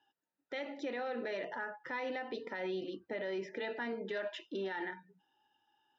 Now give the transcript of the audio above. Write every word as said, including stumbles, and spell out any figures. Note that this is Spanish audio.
Ted quiere volver a Kayla Piccadilly, pero discrepan George y Anna.